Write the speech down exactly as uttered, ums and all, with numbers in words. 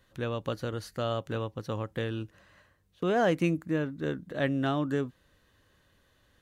आपल्या बापाचा रस्ता, आपल्या बापाचं हॉटेल. सो या I think they are and now they